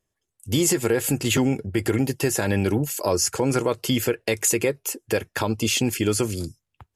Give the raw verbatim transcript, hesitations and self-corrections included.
Diese Veröffentlichung begründete seinen Ruf als konservativer Exeget der kantischen Philosophie.